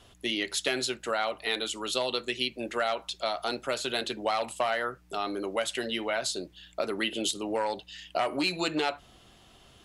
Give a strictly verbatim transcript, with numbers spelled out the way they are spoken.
the extensive drought, and as a result of the heat and drought, uh, unprecedented wildfire um, in the western U S and other regions of the world, uh, we would not